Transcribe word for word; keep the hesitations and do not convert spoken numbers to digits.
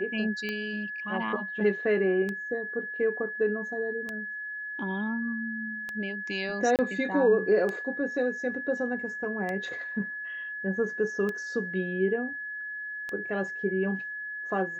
Entendi, É um ponto de caraca. referência, porque o corpo dele não sai dali mais. Ah, meu Deus, Então eu que fico, bizarro. eu fico pensando, sempre pensando na questão ética dessas pessoas que subiram porque elas queriam fazer